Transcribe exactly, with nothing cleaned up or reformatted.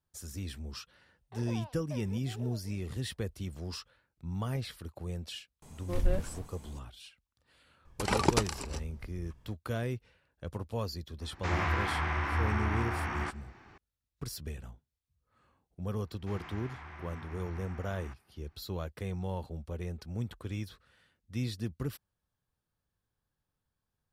narcisismos, de italianismos e respectivos mais frequentes dos vocabulares. Outra coisa em que toquei a propósito das palavras foi no eufemismo. Perceberam? O maroto do Arthur, quando eu lembrei que a pessoa a quem morre um parente muito querido, diz de preferência